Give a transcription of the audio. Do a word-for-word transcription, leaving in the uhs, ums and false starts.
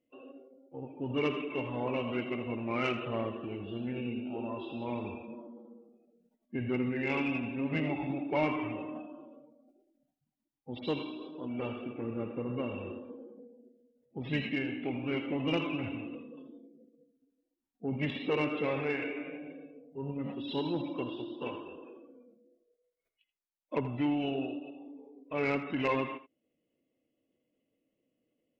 और कुदरत का हवाला देकर फरमाया था कि ज़मीन और आसमान के दरमियान जो भी मखलूक़ात है वो सब अल्लाह की पैदा करदा है, उसी के कब्ज़े कुदरत में है। वो जिस तरह चाहे उनमें तसल्लुत कर सकता है। अब जो आयत तिलावत